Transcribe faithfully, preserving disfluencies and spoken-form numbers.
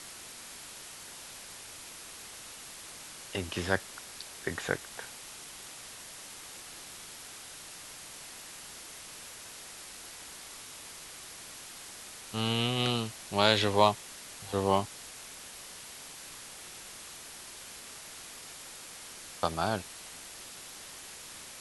Exact, exact. Mmh, ouais, je vois, je vois. Pas mal.